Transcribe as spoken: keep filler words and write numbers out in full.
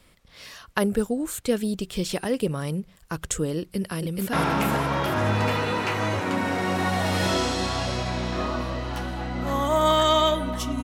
Ein Beruf, der wie die Kirche allgemein aktuell in einem in Verein.